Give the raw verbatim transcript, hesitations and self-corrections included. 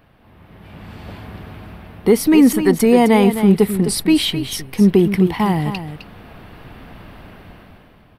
This means that the D N A from different species can be compared.